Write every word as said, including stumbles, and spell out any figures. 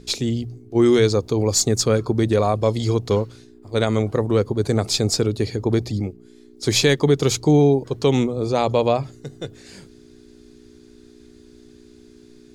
šlí, bojuje za to vlastně, co jakoby dělá, baví ho to a hledáme opravdu jakoby ty nadšence do těch jakoby týmů. Což je jakoby trošku potom zábava.